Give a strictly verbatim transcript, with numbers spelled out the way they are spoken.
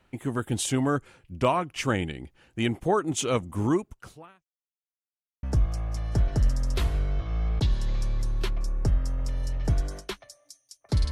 Vancouver Consumer Dog Training, the importance of group class.